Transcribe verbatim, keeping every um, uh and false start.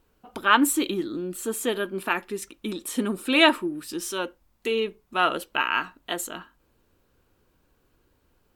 bremse ilden, så sætter den faktisk ild til nogle flere huse, så det var også bare, altså...